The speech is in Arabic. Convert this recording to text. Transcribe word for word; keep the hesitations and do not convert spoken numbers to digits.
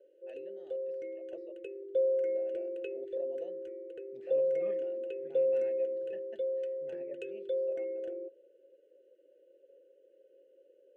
قال لنا قصه رقاصه. لا لا لا وفي رمضان وفي لا بصراحه رمضان ما ما ما, ما عجبني ما عجبنيش بصراحه. لا لا